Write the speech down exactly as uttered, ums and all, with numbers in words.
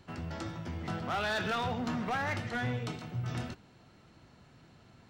by that lone black train.